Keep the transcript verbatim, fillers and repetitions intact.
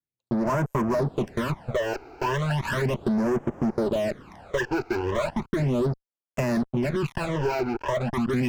wanted to write the book that finally tried to know to people that, like, listen, life thing is, and the other side of all this part of the